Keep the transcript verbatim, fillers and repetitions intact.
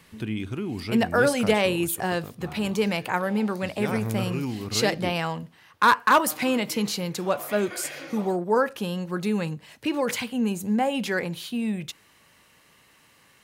In the early days of the pandemic, I remember when everything shut down, I, I was paying attention to what folks who were working were doing. People were taking these major and huge